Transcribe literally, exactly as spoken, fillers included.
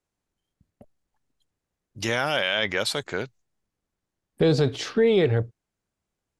Yeah, I, I guess I could. There's a tree in her